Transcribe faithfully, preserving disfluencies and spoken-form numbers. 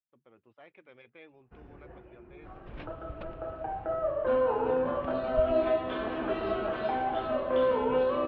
Pero tú sabes que te metes en un tubo una cuestión de eso.